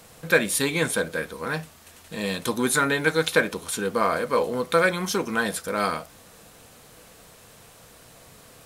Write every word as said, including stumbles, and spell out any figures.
たり制限されたりとかね、えー、特別な連絡が来たりとかすればやっぱりお互いに面白くないですから、